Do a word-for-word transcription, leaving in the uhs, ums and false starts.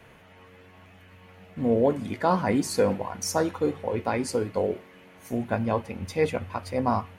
我依家喺上環西區海底隧道，附近有停車場泊車嗎